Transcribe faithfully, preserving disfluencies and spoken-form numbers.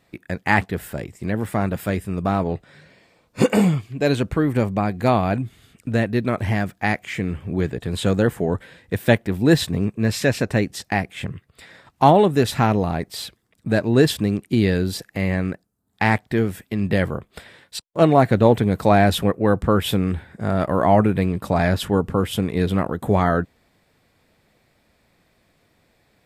an active faith. You never find a faith in the Bible that is approved of by God that did not have action with it. And so, therefore, effective listening necessitates action. All of this highlights that listening is an active endeavor. So unlike adulting a class where, where a person, uh, or auditing a class where a person is not required